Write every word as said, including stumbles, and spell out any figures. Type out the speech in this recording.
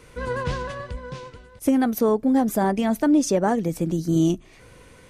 Singapore 공감사 디앙 삼리 셰바글 젠디인